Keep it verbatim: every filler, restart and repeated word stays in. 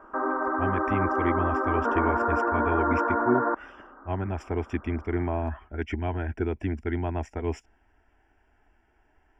Máme tým, ktorý má na starosti vlastne sklad a logistiku. Máme na starosti tým, ktorý má, či máme teda tým, ktorý má na starosti